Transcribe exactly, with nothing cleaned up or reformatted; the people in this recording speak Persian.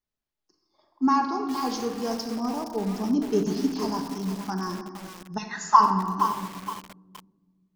مردم تجربیات ما را به عنوان بدهی تلقی می‌کنند و نه سرمایه.